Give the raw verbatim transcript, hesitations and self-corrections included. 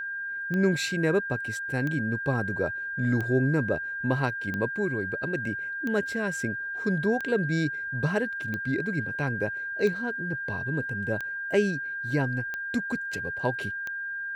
ꯅꯨꯡꯁꯤꯅꯕ ꯄꯥꯀꯤꯁꯇꯥꯟꯒꯤ ꯅꯨꯄꯥꯗꯨꯒ ꯂꯨꯍꯣꯡꯅꯕ ꯃꯍꯥꯛꯀꯤ ꯃꯄꯨꯔꯣꯏꯕ ꯑꯃꯗꯤ ꯃꯆꯥꯁꯤꯡ ꯍꯨꯟꯗꯣꯛꯂꯝꯕꯤ ꯚꯥꯔꯠꯀꯤ ꯅꯨꯄꯤ ꯑꯗꯨꯒꯤ ꯃꯇꯥꯡꯗ ꯑꯩꯍꯥꯛꯅ ꯄꯥꯕ ꯃꯇꯝꯗ ꯑꯩ ꯌꯥꯝꯅ ꯇꯨꯀꯠꯆꯕ ꯐꯥꯎꯈꯤ ꯫